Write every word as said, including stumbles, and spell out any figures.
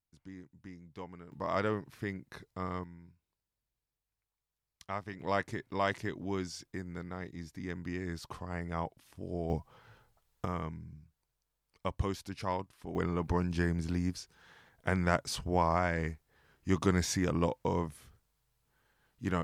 being being dominant, but I don't think. Um, I think like it like it was in the nineties, the N B A is crying out for um, a poster child for when LeBron James leaves, and that's why you're gonna see a lot of, you know,